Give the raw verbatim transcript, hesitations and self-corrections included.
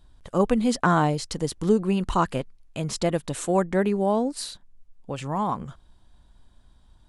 to open his eyes to this blue-green pocket instead of to four dirty walls was wrong.